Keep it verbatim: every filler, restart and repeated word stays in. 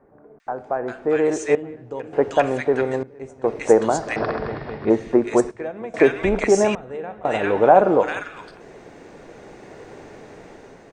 Al parecer él, él perfectamente bien en estos temas, este, y pues créanme que sí tiene madera para lograrlo.